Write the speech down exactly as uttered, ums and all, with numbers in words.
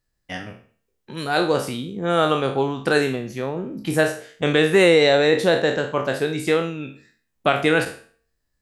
Mm, Algo así, a lo mejor otra dimensión. Quizás en vez de haber hecho la teletransportación, hicieron, partieron